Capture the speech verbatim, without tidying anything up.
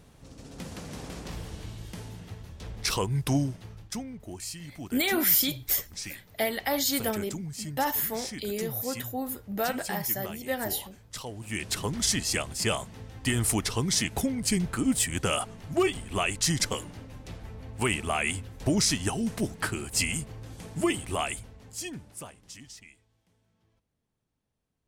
Néophyte, elle agit dans les bas-fonds et retrouve Bob à sa libération. 超越城市想象，颠覆城市空间格局的未来之城。未来不是遥不可及，未来近在咫尺。